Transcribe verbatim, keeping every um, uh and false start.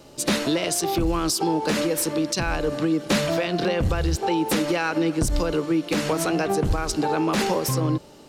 Less if you want smoke, I guess you be tired of breathing. Fan rev by the states and y'all niggas Puerto Rican. Boss, I got the boss, that I'm a post on.